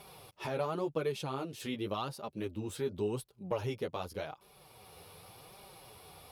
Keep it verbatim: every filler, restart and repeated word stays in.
حیران و پریشان شری نواس اپنے دوسرے دوست بڑھئی کے پاس گیا۔